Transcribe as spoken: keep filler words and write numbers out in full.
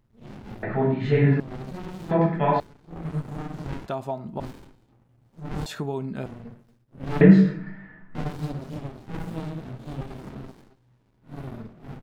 Voor diegene dat het was. Daarvan was gewoon uh, winst.